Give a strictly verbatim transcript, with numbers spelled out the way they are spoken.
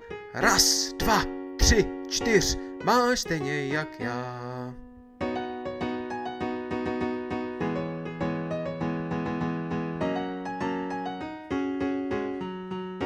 Raz, dva, tři, čtyř, máš stejně jak já.